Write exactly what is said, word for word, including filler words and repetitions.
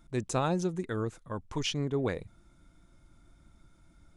The tides of the earth are pushing it away.